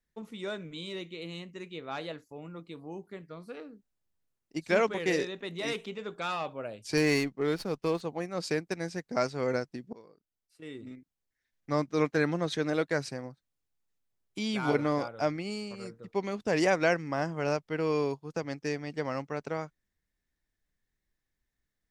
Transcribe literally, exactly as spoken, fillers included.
confió en mí, de que entre, que vaya al fondo, que busque, entonces, Y claro, súper, eh, porque dependía y- de quién te tocaba por ahí. sí, por eso todos somos inocentes en ese caso, ¿verdad? Tipo, Sí, mm, no, no tenemos noción de lo que hacemos. Y claro, bueno, a claro, mí, correcto. tipo, me gustaría hablar más, ¿verdad? Pero justamente me llamaron para trabajar.